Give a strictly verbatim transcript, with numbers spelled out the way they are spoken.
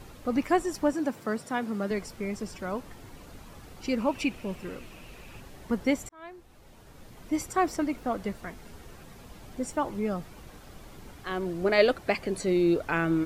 But because this wasn't the first time her mother experienced a stroke, she had hoped she'd pull through. But this time, this time something felt different. This felt real. Um, when I look back into um,